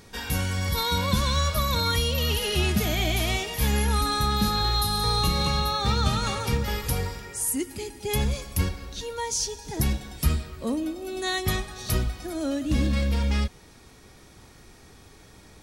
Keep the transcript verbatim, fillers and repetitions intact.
女が一人